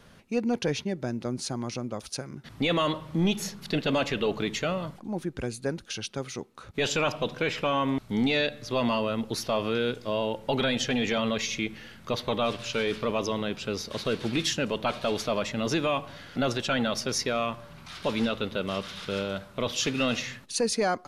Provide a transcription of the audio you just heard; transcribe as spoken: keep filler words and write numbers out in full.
jednocześnie będąc samorządowcem. Nie mam nic w tym temacie do ukrycia, mówi prezydent Krzysztof Żuk. Jeszcze raz podkreślam, nie złamałem ustawy o ograniczeniu działalności gospodarczej prowadzonej przez osoby publiczne, bo tak ta ustawa się nazywa. Nadzwyczajna sesja powinna ten temat rozstrzygnąć. Sesja